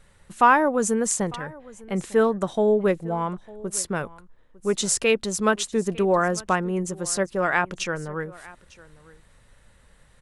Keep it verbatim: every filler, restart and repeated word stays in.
The fire was in the center and filled the whole wigwam with smoke, which escaped as much through the door as by means of a circular aperture in the roof.